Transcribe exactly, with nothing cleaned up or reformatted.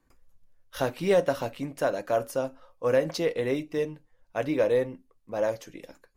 Jakia eta jakintza dakartza oraintxe ereiten ari garen baratxuriak.